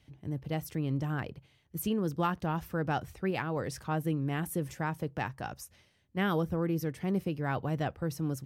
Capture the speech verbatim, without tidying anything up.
and the pedestrian died. The scene was blocked off for about three hours, causing massive traffic backups. Now, authorities are trying to figure out why that person was